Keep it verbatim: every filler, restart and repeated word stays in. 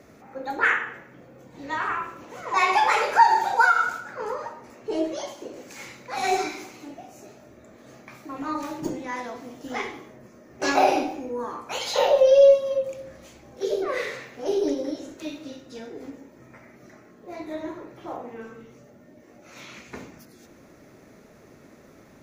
我的爸，那反正把你扣住我，嘿嘿嘿，妈妈，我怎么家有飞机？不哭啊！那真的很痛啊！